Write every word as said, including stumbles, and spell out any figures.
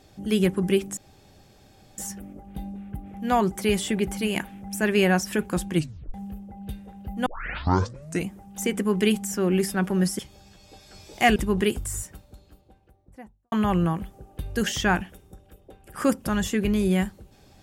ligger på Britts. noll tre tjugotre serveras frukostbryck. noll trettio sitter på Britts och lyssnar på musik. elva på Britts. tretton noll noll duschar. sjutton tjugonio